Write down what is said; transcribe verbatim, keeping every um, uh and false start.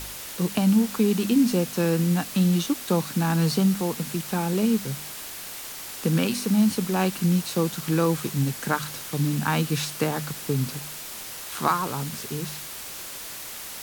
En hoe kun je die inzetten in je zoektocht naar een zinvol en vitaal leven? De meeste mensen blijken niet zo te geloven in de kracht van hun eigen sterke punten. Falend is